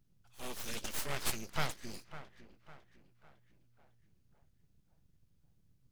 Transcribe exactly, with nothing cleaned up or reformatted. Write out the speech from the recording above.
of the differential pattern.